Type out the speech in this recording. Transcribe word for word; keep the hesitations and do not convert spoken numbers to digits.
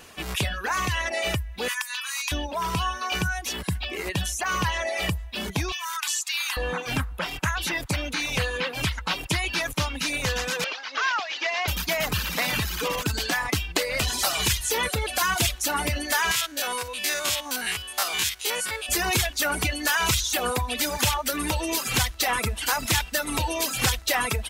You can ride it wherever you want. Get inside it when you wanna steer. But I'm shifting gears, I'll take it from here. Oh yeah, yeah, and it's going like this. Uh, take me by the tongue and I know you. Uh, listen to your junk and I'll show you all the moves like Jagger. I've got the moves like Jagger.